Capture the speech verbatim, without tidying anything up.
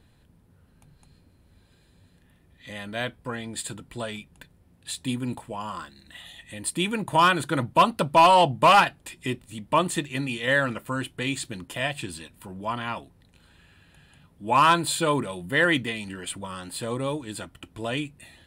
And that brings to the plate Steven Kwan. And Steven Kwan is going to bunt the ball, but it, he bunts it in the air, and the first baseman catches it for one out. Juan Soto, very dangerous Juan Soto, is up at the plate.